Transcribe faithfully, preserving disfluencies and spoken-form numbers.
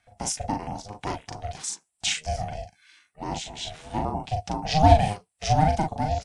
Parce que malheureusement pas le temps de faire ça. Je suis désolé. Moi, j'ai vraiment aucun temps. J'aurais aimé, j'aurais aimé t'accompagner.